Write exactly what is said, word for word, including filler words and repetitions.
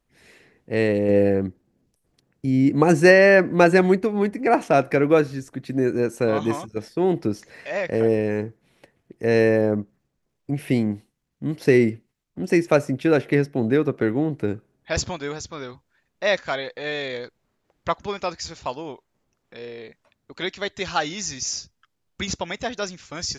É, e, mas é, mas é muito, muito engraçado, cara. Eu gosto de discutir ne- nessa, Aham. desses assuntos. É, cara. É, enfim, não sei. Não sei se faz sentido, acho que respondeu a tua pergunta. Respondeu, respondeu. É, cara, é. Pra complementar o que você falou, é, eu creio que vai ter raízes, principalmente as das infâncias,